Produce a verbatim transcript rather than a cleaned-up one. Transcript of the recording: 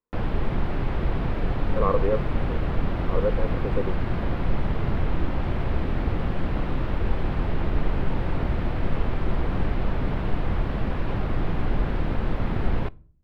العربيات العربيات هتكتسب جدا.